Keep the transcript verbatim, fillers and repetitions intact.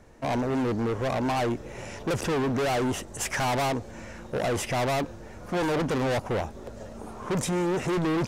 ama u midmiro ama ay laftooda ay iskaabaan oo ay iskaabaan kuwa ugu daran waa kuwa runtii wixii